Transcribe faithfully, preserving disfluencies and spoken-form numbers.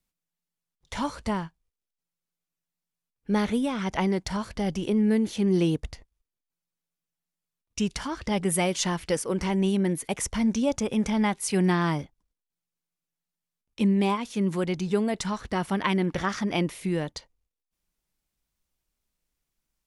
Tochter. Maria hat eine Tochter, die in München lebt. Die Tochtergesellschaft des Unternehmens expandierte international. Im Märchen wurde die junge Tochter von einem Drachen entführt.